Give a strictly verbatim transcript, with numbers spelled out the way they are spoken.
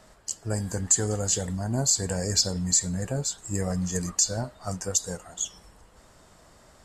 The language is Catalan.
La intenció de les germanes era ésser missioneres i evangelitzar altres terres.